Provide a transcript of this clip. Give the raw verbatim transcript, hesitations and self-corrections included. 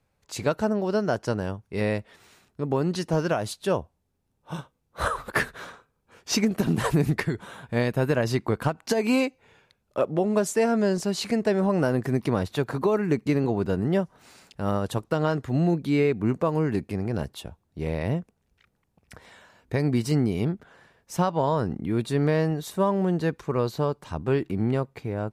지각하는 것보단 낫잖아요. 예. 뭔지 다들 아시죠? 식은땀 나는 그, 예, 다들 아실 거예요. 갑자기 뭔가 쎄하면서 식은땀이 확 나는 그 느낌 아시죠? 그거를 느끼는 것보다는요, 어, 적당한 분무기에 물방울을 느끼는 게 낫죠. 예. 백미진님, 사 번, 요즘엔 수학 문제 풀어서 답을 입력해야